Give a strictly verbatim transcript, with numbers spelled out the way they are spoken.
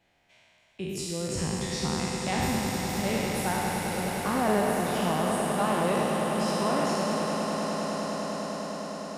It's your time to shine. Erstens fällt es allerletzte Chance, weil ich wollte